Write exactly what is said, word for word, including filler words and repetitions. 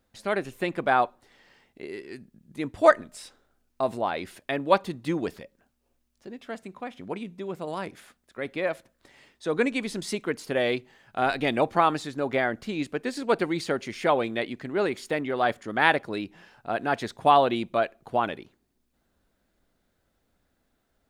I started to think about uh, the importance of life and what to do with it. It's an interesting question. What do you do with a life? It's a great gift. So I'm going to give you some secrets today. Uh, again, no promises, no guarantees, but this is what the research is showing, that you can really extend your life dramatically, uh, not just quality, but quantity.